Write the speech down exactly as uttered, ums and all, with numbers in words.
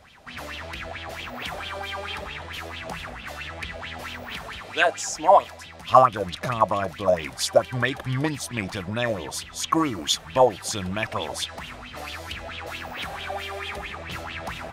That's smart. Hardened carbide blades that make mincemeat of nails, screws, bolts and metals.